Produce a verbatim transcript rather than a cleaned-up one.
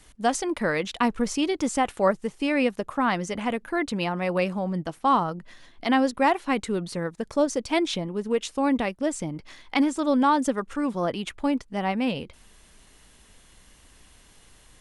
Thus encouraged, I proceeded to set forth the theory of the crime as it had occurred to me on my way home in the fog, and I was gratified to observe the close attention with which Thorndyke listened, and his little nods of approval at each point that I made.